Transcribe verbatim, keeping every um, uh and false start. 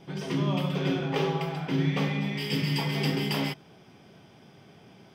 بالصلاة عليه.